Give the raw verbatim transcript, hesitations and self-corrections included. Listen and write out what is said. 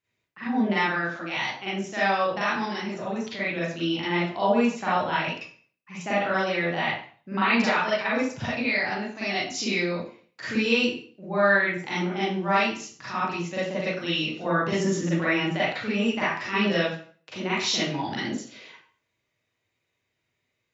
I will never forget. And so that moment has always carried with me. And I've always felt like I said earlier that my job, like I was put here on this planet to create words and, and write copy specifically for businesses and brands that create that kind of connection moment.